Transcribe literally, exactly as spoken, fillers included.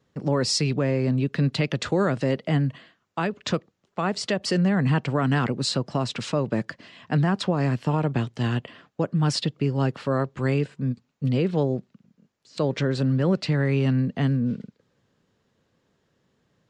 Loris Seaway, and you can take a tour of it. And I took five steps in there and had to run out. It was so claustrophobic. And that's why I thought about that. What must it be like for our brave naval soldiers and military and, and